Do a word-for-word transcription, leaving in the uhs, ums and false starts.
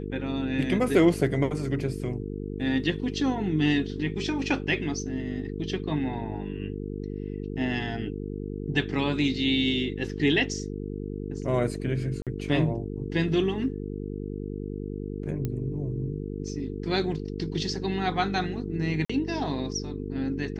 Pero, ¿Y qué eh, más te de- gusta? ¿Qué más escuchas tú? eh, yo escucho, me, yo escucho muchos tecnos, eh, escucho como mm, eh, The Prodigy, Skrillex, es- Oh, es que les Pen- escucho Pendulum. Pendulum. Sí. ¿Tú, algún- tú escuchas como una banda mu- de gringa o son, eh, de